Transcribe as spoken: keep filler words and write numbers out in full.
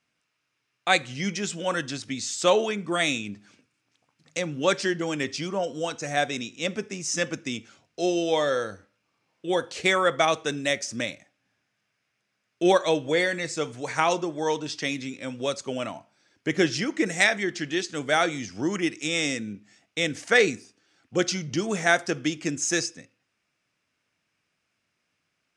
Like, you just want to just be so ingrained in what you're doing that you don't want to have any empathy, sympathy, or, or care about the next man, or awareness of how the world is changing and what's going on. Because you can have your traditional values rooted in, in faith, but you do have to be consistent.